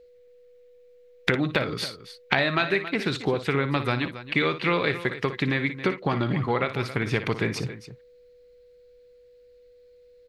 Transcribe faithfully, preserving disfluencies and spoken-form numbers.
Pregunta dos. Además de que su squad absorbe más daño, ¿qué otro efecto obtiene Víctor cuando mejora transferencia de potencia?